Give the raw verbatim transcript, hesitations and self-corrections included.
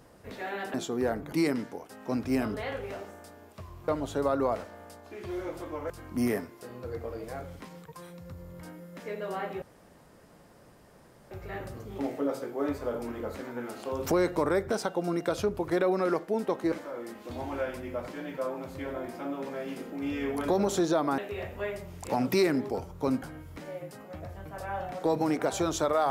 Eso, Bianca. Tiempo, con tiempo. Nervios. Vamos a evaluar. Sí, yo veo que fue correcto. Bien. Teniendo que coordinar. Siendo varios. Claro. ¿Cómo fue la secuencia, la comunicación entre nosotros? Fue correcta esa comunicación porque era uno de los puntos que... Tomamos las indicaciones y cada uno sigue analizando una, un ida y vuelta. ¿Cómo se llama? Con tiempo. Con... Eh, comunicación cerrada. Comunicación cerrada.